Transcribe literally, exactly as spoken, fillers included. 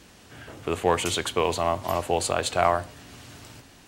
for the forces exposed on a, on a full-size tower.